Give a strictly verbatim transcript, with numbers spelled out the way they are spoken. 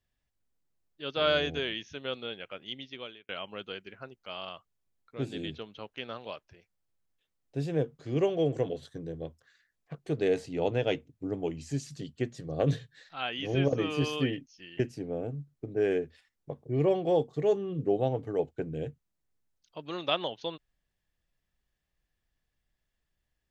오, 여자애들 있으면은 약간 이미지 관리를 아무래도 애들이 하니까 그런 일이 그지. 좀 적긴 한 것 같아. 대신에 그런 건 그럼 어떻겠는데 막 학교 내에서 연애가 있- 물론 뭐 있을 수도 있겠지만 아, 있을 누군가는 있을 수도 수 있지. 있겠지만 근데 막 그런 거 그런 로망은 별로 없겠네. 아, 물론 나는 없었,